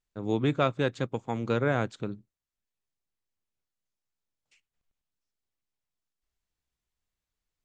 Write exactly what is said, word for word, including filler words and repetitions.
वो भी काफी अच्छा परफॉर्म कर रहा है आजकल।